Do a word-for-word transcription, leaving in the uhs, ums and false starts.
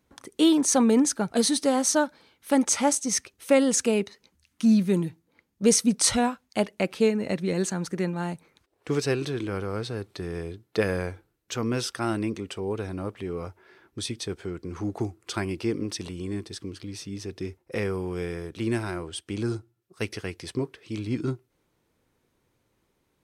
en som mennesker. Og jeg synes, det er så fantastisk fællesskabsgivende, hvis vi tør at erkende, at vi alle sammen skal den vej. Du fortalte, Lotte, også, at øh, da Thomas græder en enkelt tåre, da han oplever musikterapeuten Hugo trænge igennem til Line, det skal måske lige siges, at det er jo, øh, Line har jo spillet rigtig, rigtig smukt hele livet.